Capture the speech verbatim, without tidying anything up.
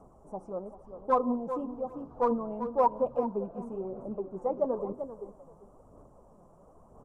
por municipio con un enfoque en veintiséis de los veintiséis